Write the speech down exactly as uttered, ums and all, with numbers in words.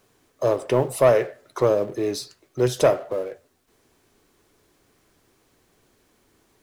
of Don't Fight Club is Let's Talk About It.